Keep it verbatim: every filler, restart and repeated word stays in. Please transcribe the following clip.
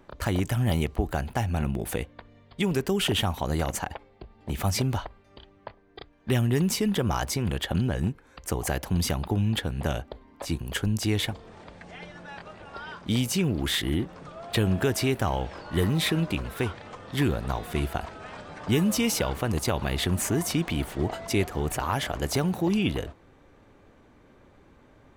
太医当然也不敢怠慢了母妃，用的都是上好的药材，你放心吧。两人牵着马进了城门，走在通向宫城的景春街上。已近午时，整个街道人声鼎沸，热闹非凡。沿街小贩的叫卖声此起彼伏，街头杂耍的江湖艺人